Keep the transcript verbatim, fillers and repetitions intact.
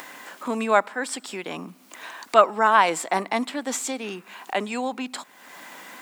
whom you are persecuting. But rise and enter the city, and you will be told